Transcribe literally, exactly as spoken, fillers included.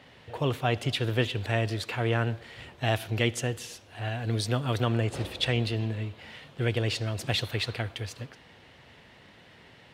Qualified teacher of the visually impaired, it was Carrie Ann uh, from Gateshead, uh, and it was not, I was nominated for changing the, the regulation around special facial characteristics.